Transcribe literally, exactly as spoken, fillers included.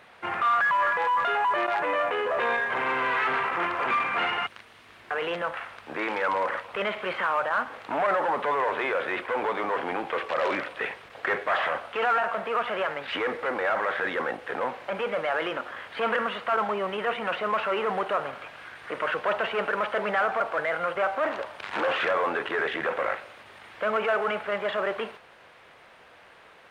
Abelino. Di, mi amor. ¿Tienes prisa ahora? Bueno, como todos los días, dispongo de unos minutos para oírte. ¿Qué pasa? Quiero hablar contigo seriamente. Siempre me hablas seriamente, ¿no? Entiéndeme, Abelino. Siempre hemos estado muy unidos y nos hemos oído mutuamente. Y, por supuesto, siempre hemos terminado por ponernos de acuerdo. No sé a dónde quieres ir a parar. ¿Tengo yo alguna influencia sobre ti?